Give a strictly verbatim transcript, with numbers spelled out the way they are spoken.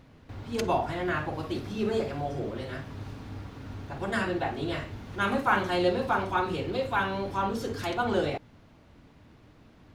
พี่จะบอกให้นาปกติพี่ไม่อยากจะโมโหเลยนะแต่เพราะนาเป็นแบบนี้ไงนาไม่ฟังใครเลยไม่ฟังความเห็นไม่ฟังความรู้สึกใครบ้างเลย